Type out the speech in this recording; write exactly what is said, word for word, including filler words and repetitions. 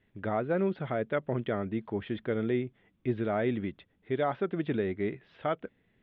Gaza ਨੂੰ ਸਹਾਇਤਾ ਪਹੁੰਚਾਉਣ ਦੀ ਕੋਸ਼ਿਸ਼ ਕਰਨ ਲਈ ਇਜ਼ਰਾਈਲ ਵਿੱਚ ਹਿਰਾਸਤ ਵਿੱਚ ਲਏ ਗਏ ਸੱਤ